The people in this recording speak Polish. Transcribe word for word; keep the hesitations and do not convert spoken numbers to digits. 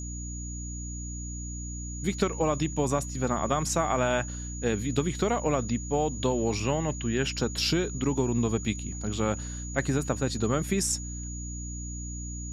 Victor Oladipo za Stevena Adamsa, ale do Victora Oladipo dołożono tu jeszcze trzy drugorundowe piki. Także taki zestaw leci do Memphis.